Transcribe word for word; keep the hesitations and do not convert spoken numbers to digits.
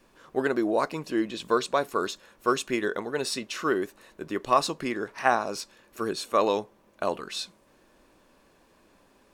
We're going to be walking through just verse by verse, First Peter, and we're going to see truth that the Apostle Peter has for his fellow elders.